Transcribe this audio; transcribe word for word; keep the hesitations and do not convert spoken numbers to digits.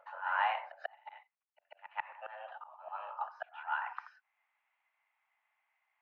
implies the encampment of one of the tribes.